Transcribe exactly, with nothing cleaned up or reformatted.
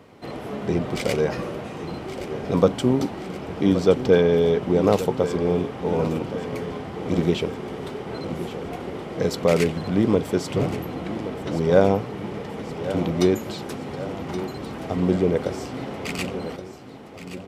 the inputs are there. Number two is that uh, we are now focusing on, on irrigation. As per the Jubilee Manifesto, we are to irrigate a million acres.